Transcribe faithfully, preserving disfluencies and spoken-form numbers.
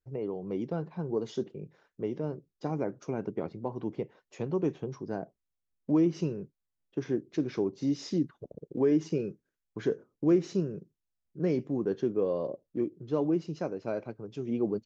内容，每一段看过的视频，每一段加载出来的表情包和图片，全都被存储在微信，就是这个手机系统微信不是微信内部的这个有，你知道微信下载下来，它可能就是一个文